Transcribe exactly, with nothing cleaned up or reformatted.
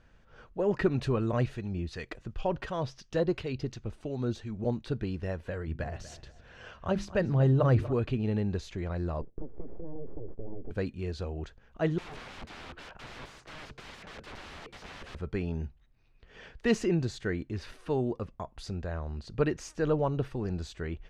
Welcome to A Life in Music, the podcast dedicated to performers who want to be their very best. I've spent my life working in an industry I love. Of eight years old, I love ever been. This industry is full of ups and downs, but it's still a wonderful industry